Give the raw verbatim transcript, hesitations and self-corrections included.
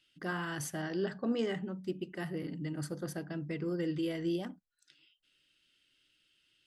casa, las comidas no típicas de, de nosotros acá en Perú del día a día.